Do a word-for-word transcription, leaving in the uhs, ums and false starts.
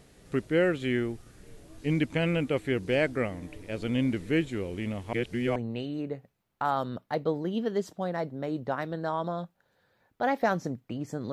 prepares you independent of your background as an individual. You know, how do you need? Um, I believe at this point I'd made Diamond Dama, but I found some decent